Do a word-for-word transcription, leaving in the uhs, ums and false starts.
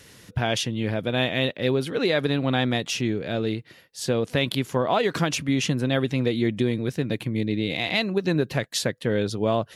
passion you have. And I, I, it was really evident when I met you, Ellie. So thank you for all your contributions and everything that you're doing within the community and within the tech sector as well.